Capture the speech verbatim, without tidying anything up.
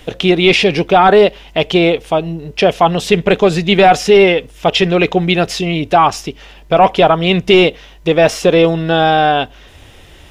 per chi riesce a giocare è che fa, cioè, fanno sempre cose diverse facendo le combinazioni di tasti, però chiaramente deve essere un...